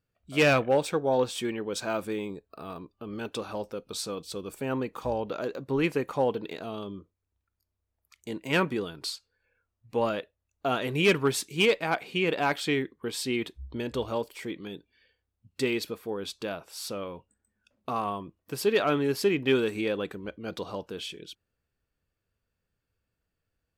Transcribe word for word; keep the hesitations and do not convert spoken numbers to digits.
Yeah, Walter Wallace Junior was having um, a mental health episode, so the family called, I believe they called an um, an ambulance, but uh, and he had re- he had, he had actually received mental health treatment days before his death. So um, the city, I mean, the city knew that he had like a m- mental health issues.